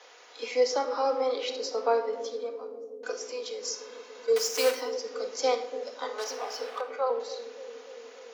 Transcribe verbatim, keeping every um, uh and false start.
If you somehow manage to survive the tedium of physical stages, you'll still have to contend with the unresponsive controls.